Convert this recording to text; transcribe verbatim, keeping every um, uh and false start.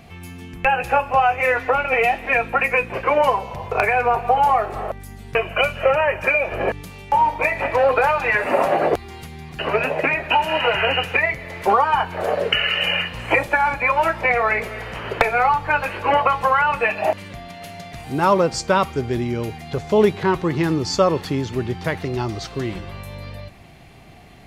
Got a couple out here in front of me. Actually, a pretty good school. I got about four. Some good size, too. Small, big school down here. With this big boulder, there's a big rock just out of the ordinary, and they're all kind of schooled up around it. Now let's stop the video to fully comprehend the subtleties we're detecting on the screen.